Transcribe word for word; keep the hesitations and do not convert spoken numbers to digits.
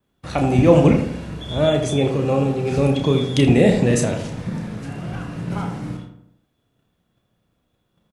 xam ni yombul ah gis ngeen ko noonu ñu ngi noonu di ko génnee ndeysaan